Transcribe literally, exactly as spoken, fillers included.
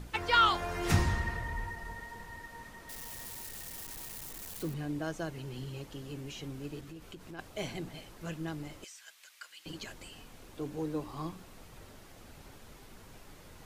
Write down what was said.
तुम्हें अंदाजा भी नहीं है कि ये मिशन मेरे लिए कितना अहम है, वरना मैं इस हद तक कभी नहीं जाती। तो बोलो हाँ